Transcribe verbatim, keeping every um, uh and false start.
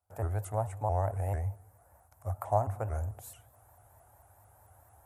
It's much more a confidence